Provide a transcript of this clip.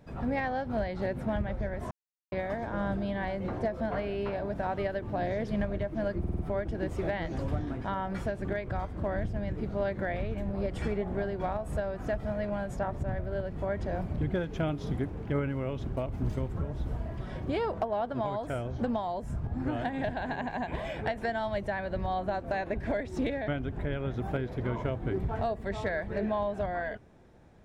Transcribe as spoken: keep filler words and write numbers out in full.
I mean, I love Malaysia. It's one of my favorites here. I mean, I definitely, with all the other players, you know, we definitely look forward to this event. Um, so it's a great golf course. I mean, the people are great, and we get treated really well. So it's definitely one of the stops that I really look forward to. Do you get a chance to get, go anywhere else apart from the golf course? Yeah, a lot of the, the malls. Hotels. The malls. Right. I spend all my time at the malls outside the course here. And K L is a place to go shopping. Oh, for sure. The malls are